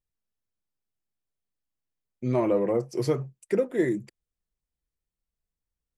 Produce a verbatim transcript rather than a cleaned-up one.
No, la verdad, o sea, creo que